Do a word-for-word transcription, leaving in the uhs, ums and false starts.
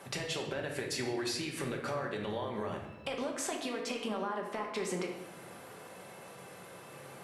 potential benefits you will receive from the card in the long run. It looks like you are taking a lot of factors into